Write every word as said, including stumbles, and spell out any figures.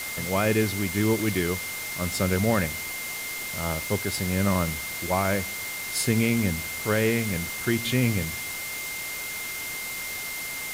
and why it is we do what we do on Sunday morning, uh, focusing in on why singing and praying and preaching and